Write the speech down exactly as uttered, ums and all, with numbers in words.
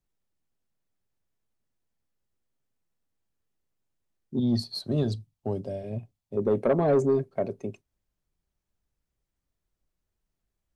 Isso, isso mesmo. Pô, é, é daí pra mais, né? O cara tem que.